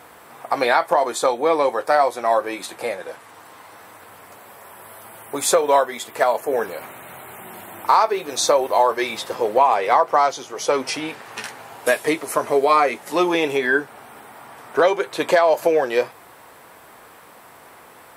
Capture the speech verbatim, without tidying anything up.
I mean, I probably sold well over a thousand R Vs to Canada. We sold R Vs to California. I've even sold R Vs to Hawaii. Our prices were so cheap that people from Hawaii flew in here, drove it to California,